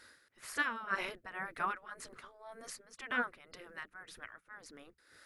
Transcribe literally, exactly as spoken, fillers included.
If so, I had better go at once and call on this Mister Donkin to whom that advertisement refers me.